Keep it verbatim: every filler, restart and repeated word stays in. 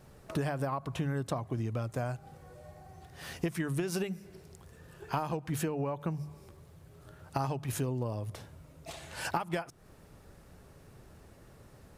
to have the opportunity to talk with you about that. If you're visiting, I hope you feel welcome. I hope you feel loved. I've got